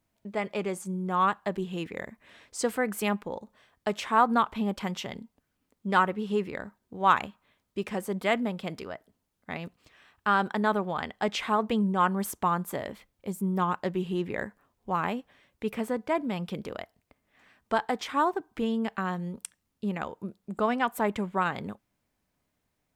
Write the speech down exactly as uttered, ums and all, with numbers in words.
then it is not a behavior. So for example, a child not paying attention, not a behavior. Why? Because a dead man can't do it, right? Um, another one, a child being non-responsive is not a behavior. Why? Because a dead man can do it. But a child being, um, you know, going outside to run